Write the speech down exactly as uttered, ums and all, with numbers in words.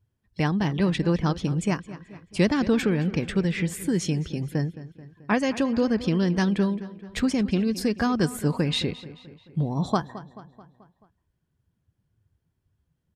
两百六十多条评价，绝大多数人给出的是四星评分，而在众多的评论当中，出现频率最高的词汇是魔幻。